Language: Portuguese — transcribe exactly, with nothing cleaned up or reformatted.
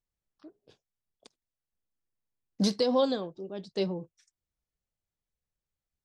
De terror, não. Tu não gosta de terror.